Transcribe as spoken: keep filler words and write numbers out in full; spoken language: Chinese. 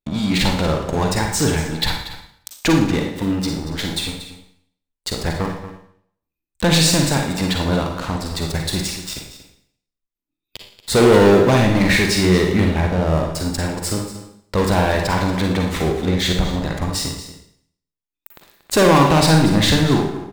意义上的国家自然遗产，重点风景名胜区九寨沟，但是现在已经成为了抗震救灾最前线。所有外面世界运来的赈灾物资都在扎中镇政府临时办公点装卸。再往大山里面深入，